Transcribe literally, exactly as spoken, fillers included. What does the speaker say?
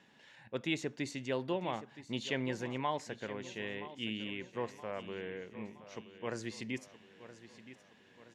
Вот если бы ты сидел дома, ничем не занимался, короче, и просто бы, ну, чтобы развеселиться,